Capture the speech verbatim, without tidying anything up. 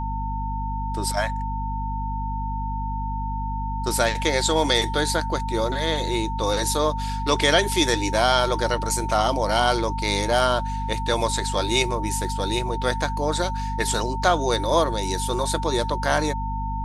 Tú sabes, tú sabes que en ese momento esas cuestiones y todo eso, lo que era infidelidad, lo que representaba moral, lo que era este homosexualismo, bisexualismo y todas estas cosas, eso era un tabú enorme y eso no se podía tocar. Y